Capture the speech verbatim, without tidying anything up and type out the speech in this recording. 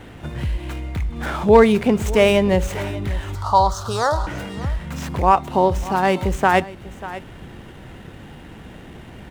Or you can stay in this pulse here. Squat, pulse, side to side.